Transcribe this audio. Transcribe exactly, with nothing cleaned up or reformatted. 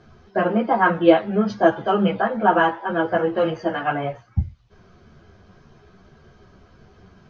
Carnet a Gàmbia no està totalment enclavat en el territori senegalès.